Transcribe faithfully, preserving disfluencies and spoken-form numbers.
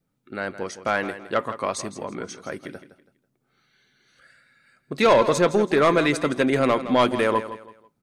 näin poispäin, niin jakakaa sivua myös kaikille. Mutta joo, tosiaan puhuttiin Ameliista, miten ihana maaginen elokuva.